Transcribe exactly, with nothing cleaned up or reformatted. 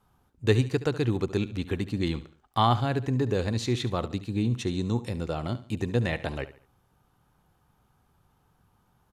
ദഹിക്കത്തക്ക രൂപത്തിൽ വിഘടിക്കുകയും ആഹാരത്തിന്റെ ദഹനശേഷി വർദ്ധിക്കുകയും ചെയ്യുന്നു എന്നതാണ് ഇതിന്റെ നേട്ടങ്ങൾ.